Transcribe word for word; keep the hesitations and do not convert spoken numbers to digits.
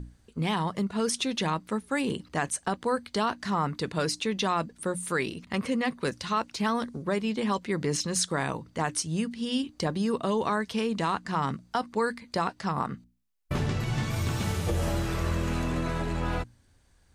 now and post your job for free. That's upwork dot com to post your job for free and connect with top talent ready to help your business grow. That's U P W O R K dot com, upwork dot com.